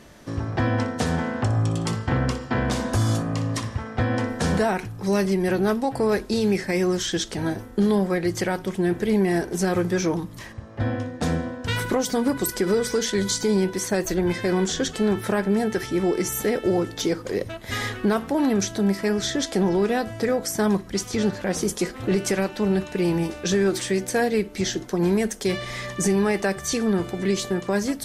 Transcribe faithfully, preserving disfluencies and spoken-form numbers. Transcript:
Дар Владимира Набокова и Михаила Шишкина. Новая литературная премия «За рубежом». В прошлом выпуске вы услышали чтение писателя Михаилом Шишкиным фрагментов его эссе о Чехове. Напомним, что Михаил Шишкин – лауреат трех самых престижных российских литературных премий. Живет в Швейцарии, пишет по-немецки, занимает активную публичную позицию